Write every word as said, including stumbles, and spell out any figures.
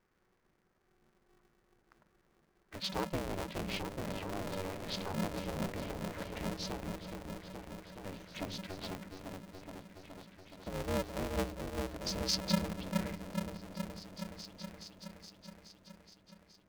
Stopping meditation is really stop it for ten seconds, like just ten seconds. It's six times a day.